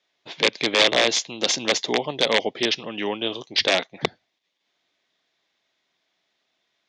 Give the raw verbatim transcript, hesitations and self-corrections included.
wird gewährleisten, dass Investoren der Europäischen Union den Rücken stärken.